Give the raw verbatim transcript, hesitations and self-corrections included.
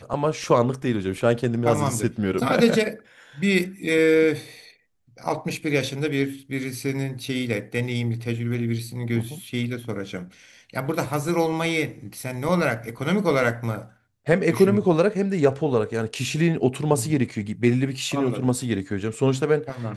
Ama şu anlık değil hocam. Şu an kendimi hazır Tamamdır. hissetmiyorum. Sadece bir e, altmış bir yaşında bir birisinin şeyiyle, deneyimli, tecrübeli birisinin Hı göz hı. şeyiyle soracağım. Ya burada hazır olmayı sen ne olarak, ekonomik olarak mı Hem ekonomik düşünüyorsun? olarak hem de yapı olarak, yani kişiliğin oturması gerekiyor. Belirli bir kişiliğin Anladım. oturması gerekiyor hocam. Sonuçta ben Tamam.